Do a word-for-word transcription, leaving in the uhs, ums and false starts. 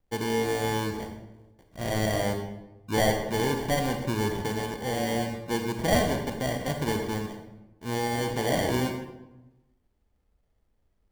it is, and yes, there is tendency to sinning, and the declarative definitions is that